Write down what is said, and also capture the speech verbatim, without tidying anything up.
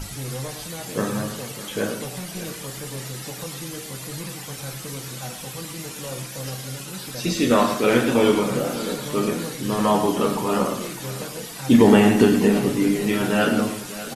পড়াশোনা কখন দিনে পড়তে বলতে কখন দিনে পড়তে হিরে কখন থাকতে বলতে আর কখন দিনে পড়াশোনা করে সেটা Sì, sì, no, sicuramente voglio guardare, non ho avuto ancora il momento, il tempo di, di vederlo.